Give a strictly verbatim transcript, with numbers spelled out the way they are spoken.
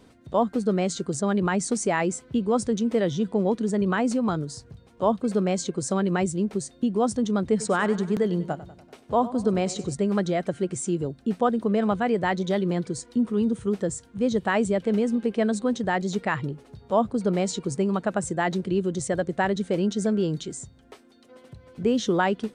Porcos domésticos são animais sociais, e gostam de interagir com outros animais e humanos. Porcos domésticos são animais limpos, e gostam de manter sua área de vida limpa. Porcos domésticos têm uma dieta flexível, e podem comer uma variedade de alimentos, incluindo frutas, vegetais e até mesmo pequenas quantidades de carne. Porcos domésticos têm uma capacidade incrível de se adaptar a diferentes ambientes. Deixe o like,